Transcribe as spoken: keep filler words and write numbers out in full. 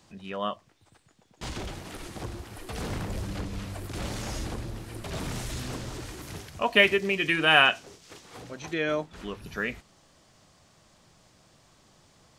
And heal up. Okay, didn't mean to do that. What'd you do? Blew up the tree.